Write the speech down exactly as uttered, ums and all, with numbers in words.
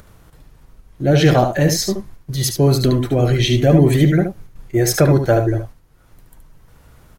L'Agera S dispose d'un toit rigide amovible et escamotable.